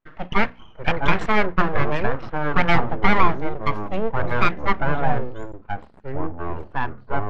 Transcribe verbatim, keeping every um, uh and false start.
Aquest en casa d'emplaunaments quan el total és el cent costats de fusió.